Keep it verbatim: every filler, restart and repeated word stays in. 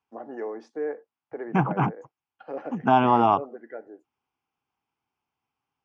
豆用意してテレビの前でなるほど。飲んでる感じです。